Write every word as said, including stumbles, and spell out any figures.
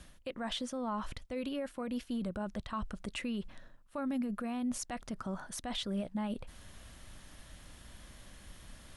It rushes aloft thirty or forty feet above the top of the tree, forming a grand spectacle, especially at night.